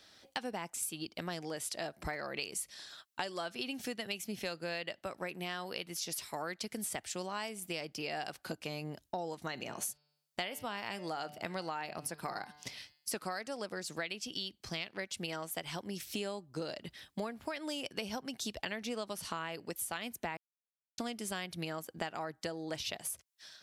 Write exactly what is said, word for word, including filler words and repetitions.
have a back seat in my list of priorities. I love eating food that makes me feel good, but right now it is just hard to conceptualize the idea of cooking all of my meals. That is why I love and rely on Sakara. Sakara delivers ready-to-eat, plant-rich meals that help me feel good. More importantly, they help me keep energy levels high with science-backed, designed meals that are delicious.